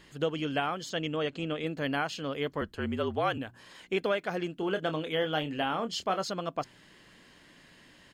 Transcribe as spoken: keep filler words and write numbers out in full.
F W Lounge sa Ninoy Aquino International Airport Terminal one. Ito ay kahalintulad ng mga airline lounge para sa mga pas-